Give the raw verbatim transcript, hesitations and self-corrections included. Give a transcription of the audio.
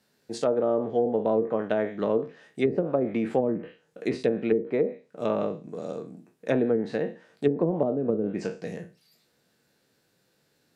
Instagram, home, about, contact, blog, ये सब by default इस टेम्पलेट के एलिमेंट्स हैं जिनको हम बाद में बदल भी सकते हैं।